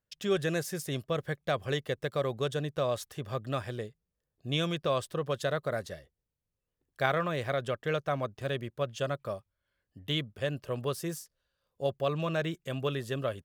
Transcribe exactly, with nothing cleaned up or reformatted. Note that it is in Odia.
ଅଷ୍ଟିଓଜେନେସିସ୍ ଇମ୍ପରଫେକ୍ଟା ଭଳି କେତେକ ରୋଗଜନିତ ଅସ୍ଥି ଭଗ୍ନ ହେଲେ ନିୟମିତ ଅସ୍ତ୍ରୋପଚାର କରାଯାଏ, କାରଣ ଏହାର ଜଟିଳତା ମଧ୍ୟରେ ବିପଜ୍ଜନକ ଡିପ୍ ଭେନ୍ ଥ୍ରୋମ୍ବୋସିସ୍ ଓ ପଲ୍‌ମୋନାରି ଏମ୍ବୋଲିଜ୍ମ ରହିଥାଏ ।